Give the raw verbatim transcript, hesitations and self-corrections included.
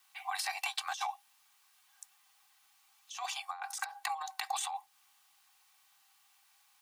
掘り下げていきましょう。商品は使ってもらってこそ